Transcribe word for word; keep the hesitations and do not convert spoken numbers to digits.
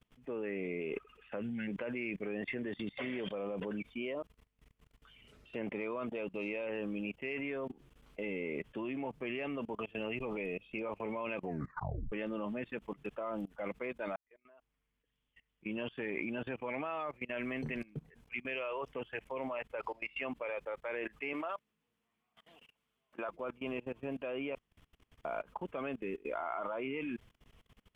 de salud mental y prevención de suicidio para la policía. Se entregó ante autoridades del ministerio. Eh, estuvimos peleando porque se nos dijo que se iba a formar una comisión, peleando unos meses porque estaba en carpeta en la pierna y no se y no se formaba. Finalmente el primero de agosto se forma esta comisión para tratar el tema, la cual tiene sesenta días, justamente a, a raíz del